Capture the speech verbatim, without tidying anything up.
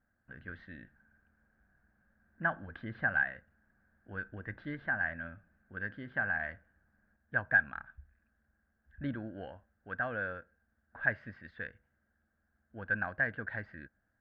就是，那我接下来，我我的接下来呢？我的接下来要干嘛？例如我，我到了快四十岁，我的脑袋就开始